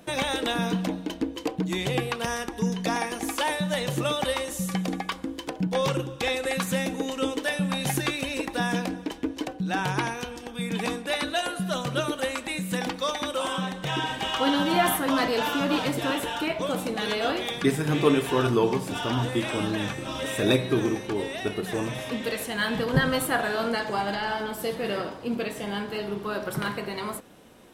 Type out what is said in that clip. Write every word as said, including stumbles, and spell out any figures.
Llena tu casa de flores, porque de seguro te visita la Virgen de los Dolores, dice el coro. Buenos días, soy Mariel Fiori, esto es ¿Qué cocinaré hoy? Y este es Antonio Flores Lobos, estamos aquí con un selecto grupo de personas. Impresionante, una mesa redonda, cuadrada, no sé, pero impresionante el grupo de personas que tenemos.